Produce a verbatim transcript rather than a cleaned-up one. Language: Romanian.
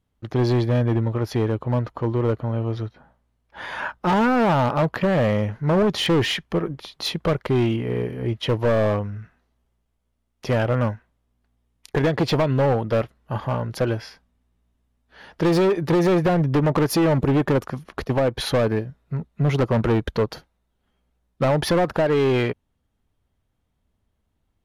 treizeci de ani de democrație, recomand Căldură dacă nu l-ai văzut. Ah, ok. Mă uit și eu și, par, și parcă e, e ceva... Chiar, nu. Credeam că e ceva nou, dar... Aha, am înțeles. treizeci, treizeci de ani de democrație, eu am privit, cred că, câteva episoade. Nu, nu știu dacă am privit pe tot. Dar am observat care...